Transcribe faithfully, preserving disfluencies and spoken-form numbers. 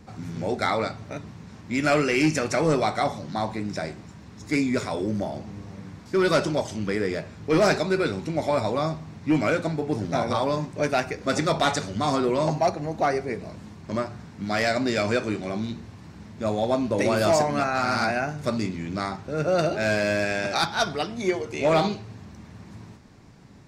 唔好搞啦。然後你就走去話搞熊貓經濟，寄予厚望，因為呢個係中國送俾你嘅。喂，如果係咁，你不如同中國開口啦，要埋啲金寶寶同貓跑咯。喂，但係咪整個八隻熊貓喺度咯？熊貓咁多乖嘢俾你來，係咪？唔係啊，咁你又去一個月，我諗又話温度啊，又食物啊，訓練員啊，誒唔撚要。我諗。